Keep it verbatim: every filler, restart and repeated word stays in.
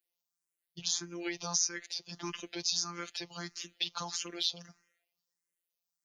Il se nourrit d'insectes et d'autres petits invertébrés qu'il picore sur le sol.